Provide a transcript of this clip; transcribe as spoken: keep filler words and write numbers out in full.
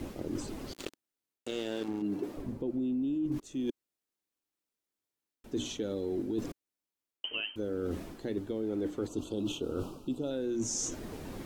And but we need to the show with they're kind of going on their first adventure, because